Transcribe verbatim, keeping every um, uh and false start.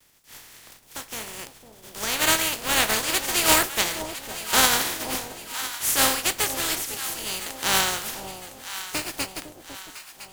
fucking blame it on the, whatever, leave it to the orphan. Um, so we get this really sweet scene of